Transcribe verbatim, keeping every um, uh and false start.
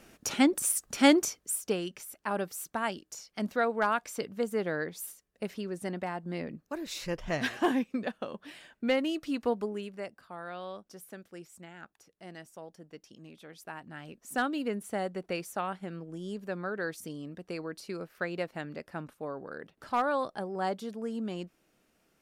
tent, tent stakes out of spite and throw rocks at visitors if he was in a bad mood. What a shithead. I know. Many people believe that Carl just simply snapped and assaulted the teenagers that night. Some even said that they saw him leave the murder scene, but they were too afraid of him to come forward. Carl allegedly made